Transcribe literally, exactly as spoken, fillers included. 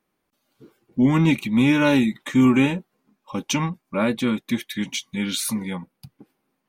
Үүнийг Мирай Кюре хожим радио идэвхит гэж нэрлэсэн юм.